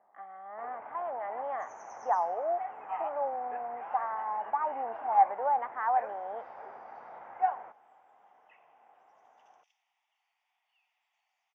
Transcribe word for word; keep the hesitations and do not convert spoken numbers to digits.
อ่าถ้าอย่างนั้นเนี่ยเดี๋ยวคุณลุงจะได้วีลแชร์ไปด้วยนะคะวันนี้